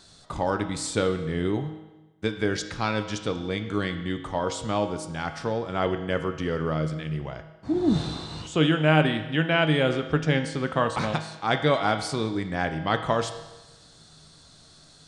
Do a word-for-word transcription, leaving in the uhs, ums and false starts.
car to be so new that there's kind of just a lingering new car smell that's natural, and I would never deodorize in any way. So you're natty. You're natty as it pertains to the car smells. I, I go absolutely natty. My car